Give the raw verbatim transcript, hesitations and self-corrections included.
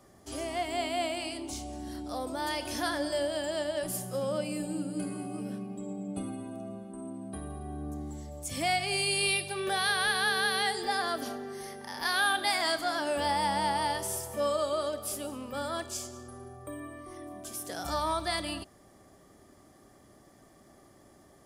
Change all my colors for you. Take my love, I'll never ask for too much. Just all that you